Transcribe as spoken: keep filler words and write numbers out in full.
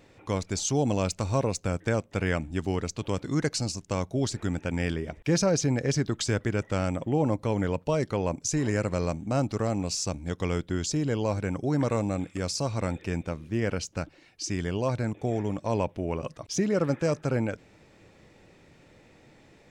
Kaasti suomalaista harrastajateatteria jo vuodesta tuhatyhdeksänsataakuusikymmentäneljä. Kesäisin esityksiä pidetään luonnonkaunilla paikalla Siilijärvellä Mäntyrannassa, joka löytyy Siilinlahden uimarannan ja Saharan kentän vierestä Siilinlahden koulun alapuolelta. Siilijärven teatterin